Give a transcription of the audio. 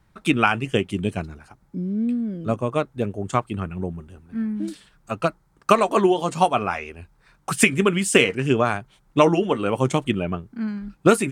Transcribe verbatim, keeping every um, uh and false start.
กินร้านที่เคยกินด้วยกันนั่นแหละครับแล้วก็ก็ยังคงชอบกินหอยนางรมเหมือนเดิมเลยก็ก็เราก็รู้ว่าเขาชอบอะไรนะสิ่งที่มันวิเศษก็คือว่าเรารู้หมดเลยว่าเขาชอบกินอะไรมั่งแล้วสิ่ง